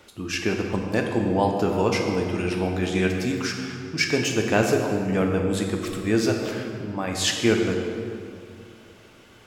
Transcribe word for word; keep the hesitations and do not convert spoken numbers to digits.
Do esquerda ponto net, como o Alta Voz, com leituras longas de artigos, Os Cantos da Casa, com o melhor da música portuguesa, o Mais Esquerda,